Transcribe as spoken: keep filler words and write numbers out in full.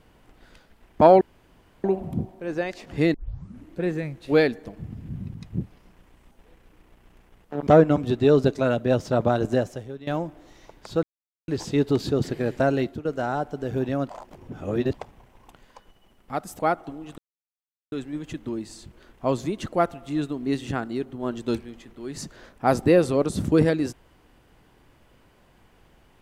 Paulo. Presente. René. Presente. Wellington. Tal, em nome de Deus, declaro abertos os trabalhos desta reunião. Solicito o senhor secretário a leitura da ata da reunião. Ata quatro de um de dois mil e vinte e dois. Aos vinte e quatro dias do mês de janeiro do ano de dois mil e vinte e dois, às dez horas, foi realizado